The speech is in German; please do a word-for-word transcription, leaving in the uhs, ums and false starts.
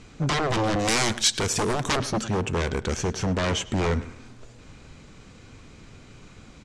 Dann, wenn ihr merkt, dass ihr unkonzentriert werdet, dass ihr zum Beispiel